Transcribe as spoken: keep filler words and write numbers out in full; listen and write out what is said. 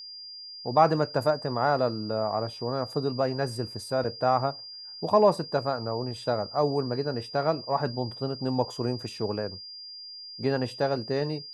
وبعد ما اتفقت معاه على ال- على الشغلانه، فضل بقى ينزل في السعر بتاعها. وخلاص اتفقنا ونشتغل. اول ما جينا نشتغل راحت بنطتين اتنين مكسورين في الشغلانه. جينا نشتغل تاني.